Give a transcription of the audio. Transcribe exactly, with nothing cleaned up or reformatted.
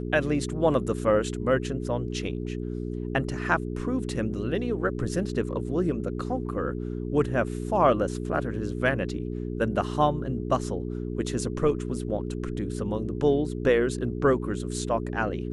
at least one of the first merchants on 'Change, and to have proved him the lineal representative of William the Conqueror would have far less flattered his vanity than the hum and bustle which his approach was wont to produce among the bulls, bears, and brokers of Stock Alley.